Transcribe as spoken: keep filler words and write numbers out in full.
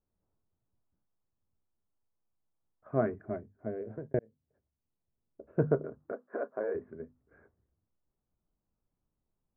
はい、はい、はい、はい。早いですね。